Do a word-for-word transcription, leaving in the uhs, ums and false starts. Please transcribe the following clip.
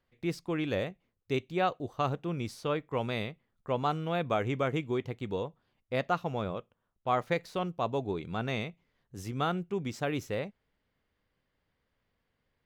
practice কৰিলে তেতিয়া উশাহটো নিশ্চয় ক্ৰমে ক্ৰমান্বয়ে বাঢ়ি বাঢ়ি গৈ থাকিব এটা সময়ত পাৰফেকশ্যন পাবগৈ মানে যিমানটো বিচাৰিছে